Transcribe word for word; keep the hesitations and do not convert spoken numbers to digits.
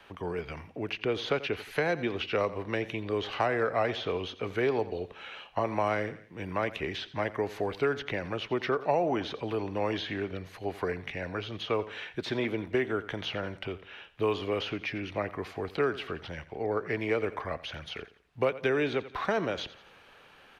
algorithm, which does such a fabulous job of making those higher I S Os available on my, in my case, Micro Four Thirds cameras, which are always a little noisier than full frame cameras, and so it's an even bigger concern to those of us who choose Micro Four Thirds, for example, or any other crop sensor. But there is a premise